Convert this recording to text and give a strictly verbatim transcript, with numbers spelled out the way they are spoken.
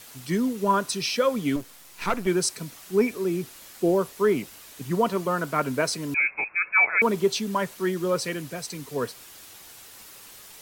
do want to show you how to do this completely for free. If you want to learn about investing in, I want to get you my free real estate investing course.